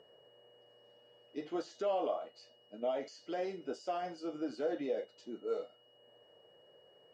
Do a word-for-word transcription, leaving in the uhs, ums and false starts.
It was starlight, and I explained the signs of the zodiac to her.